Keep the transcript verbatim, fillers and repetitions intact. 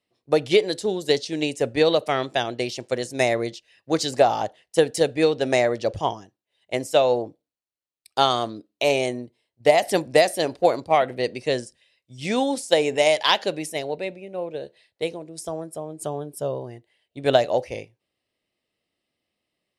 but getting the tools that you need to build a firm foundation for this marriage, which is God, to, to build the marriage upon. And so, um, and that's, that's an important part of it, because you say that, I could be saying, well, baby, you know, the they going to do so-and-so and so-and-so. And you'd be like, okay.